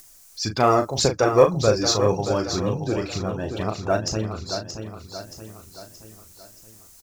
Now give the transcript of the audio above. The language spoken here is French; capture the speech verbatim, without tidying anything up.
C'est un concept album basé sur le roman éponyme de l'écrivain américain Dan Simmons.